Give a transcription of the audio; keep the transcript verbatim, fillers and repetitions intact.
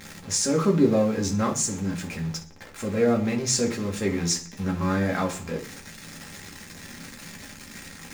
The circle below is not significant, for there are many circular figures in the Maya alphabet.